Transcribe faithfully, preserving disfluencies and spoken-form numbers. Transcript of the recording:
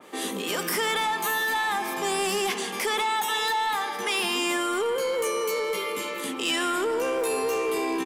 You could ever love me, could ever love me, you, you.